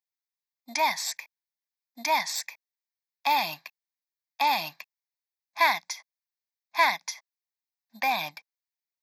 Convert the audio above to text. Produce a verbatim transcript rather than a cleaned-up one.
desk, desk, egg, egg, hat, hat, bed,